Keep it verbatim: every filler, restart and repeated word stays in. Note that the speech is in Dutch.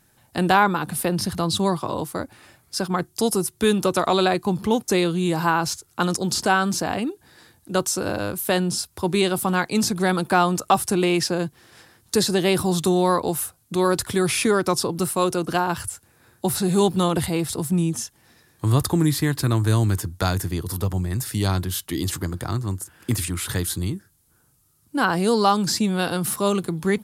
En daar maken fans zich dan zorgen over. Zeg maar tot het punt dat er allerlei complottheorieën haast aan het ontstaan zijn. Dat uh, fans proberen van haar Instagram-account af te lezen tussen de regels door, of door het kleur shirt dat ze op de foto draagt, of ze hulp nodig heeft of niet. Wat communiceert zij dan wel met de buitenwereld op dat moment? Via dus de Instagram-account, want interviews geeft ze niet. Nou, heel lang zien we een vrolijke Britney